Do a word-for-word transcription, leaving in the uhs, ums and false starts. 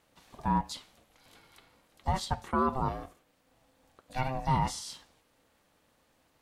but there's a problem getting this